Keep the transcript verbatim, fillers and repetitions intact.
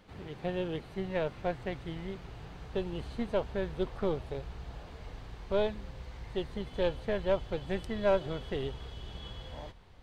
एखाद्या व्यक्तीने आत्महत्या केली तर निश्चित आपल्याला दुःख होतं, पण त्याची चर्चा ज्या पद्धतीने आज होते